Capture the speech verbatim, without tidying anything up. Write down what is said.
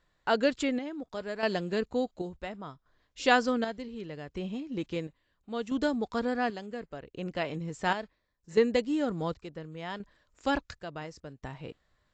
اگرچہ نئے مقررہ لنگر کو کوہ پیما شاذ و نادر ہی لگاتے ہیں لیکن موجودہ مقررہ لنگر پر ان کا انحصار زندگی اور موت کے درمیان فرق کا باعث بنتا ہے۔